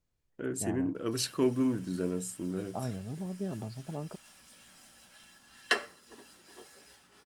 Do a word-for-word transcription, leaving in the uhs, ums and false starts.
Evet, Yani senin alışık olduğun bir düzen aslında. Evet. aynen öyle abi ya. Ben zaten Ankara